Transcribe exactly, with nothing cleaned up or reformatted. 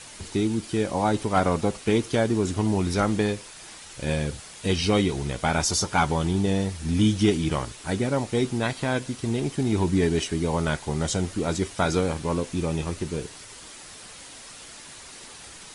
گفته بود که آقا ای تو قرارداد قید کردی بازیکن ملزم به اجرای اونه بر اساس قوانین لیگ ایران، اگرم قید نکردی که نمیتونی یهو بیای بهش بگی آقا نکن. مثلا تو از یه فضای بالا ایرانی ها که به